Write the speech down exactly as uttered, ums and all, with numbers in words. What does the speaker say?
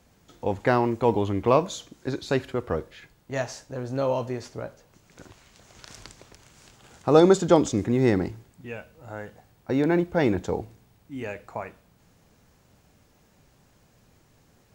of gown, goggles and gloves. Is it safe to approach? Yes, there is no obvious threat. Okay. Hello, Mister Johnson, can you hear me? Yeah, hi. Are you in any pain at all? Yeah, quite.